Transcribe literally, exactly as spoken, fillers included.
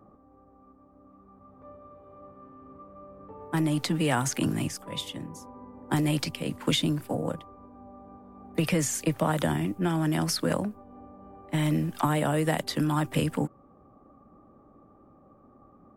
I need to be asking these questions. I need to keep pushing forward, because if I don't, no one else will, and I owe that to my people.